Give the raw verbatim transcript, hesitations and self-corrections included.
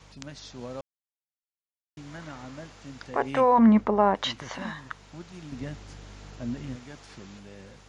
تمشي ورا ما انا عملت انت ايه. потом не плачется. ودي اللي جت هنلاقيها جت في